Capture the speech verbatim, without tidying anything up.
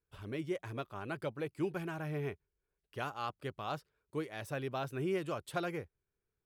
ہمیں یہ احمقانہ کپڑے کیوں پہنا رہے ہیں؟ کیا آپ کے پاس کوئی ایسا لباس نہیں ہے جو اچھا لگے؟